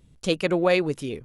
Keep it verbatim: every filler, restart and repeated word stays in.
Take it away with you.